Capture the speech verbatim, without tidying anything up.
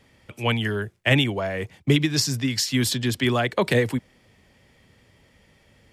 one year anyway. Maybe this is the excuse to just be like, okay, if we